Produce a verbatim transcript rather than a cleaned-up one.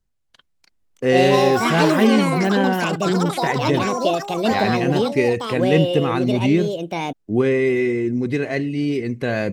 آه، آه، فعايز فعايز ان اكون انا مستعده اكون لها. مستعد يعني لها. انا اتكلمت مع يعني انا اتك- المدير اتكلمت مع والمدير قال المدير، لي انت والمدير قال لي انت